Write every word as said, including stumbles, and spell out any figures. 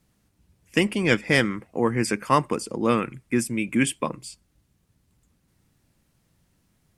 Thinking of him or his accomplice alone gives me goosebumps.